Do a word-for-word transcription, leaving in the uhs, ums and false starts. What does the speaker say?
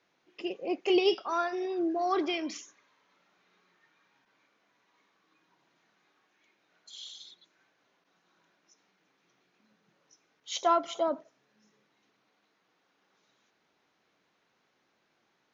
K- click on more gems. Stop, stop.